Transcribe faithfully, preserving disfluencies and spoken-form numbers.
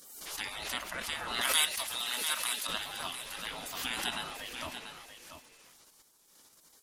interpreti un elemento, quindi un intervento del